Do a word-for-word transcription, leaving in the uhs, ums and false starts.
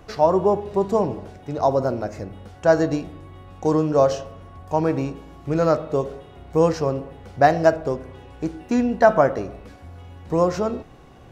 সর্বপ্রথম তিনি অবদান রাখেন। ট্র্যাজেডি, করুণ রস, কমেডি, মিলনাত্মক, প্রহসন, ব্যঙ্গাত্মক এই তিনটা পার্টেই প্রহসন